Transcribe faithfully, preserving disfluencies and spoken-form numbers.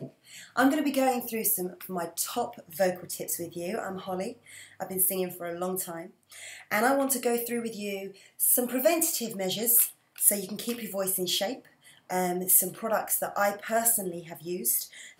I'm going to be going through some of my top vocal tips with you. I'm Holly. I've been singing for a long time, and I want to go through with you some preventative measures so you can keep your voice in shape, um, some products that I personally have used